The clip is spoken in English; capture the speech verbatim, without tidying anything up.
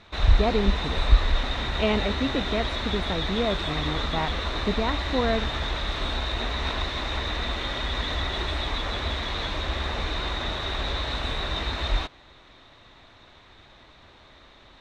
get into it. And I think it gets to this idea, Janet, that the dashboard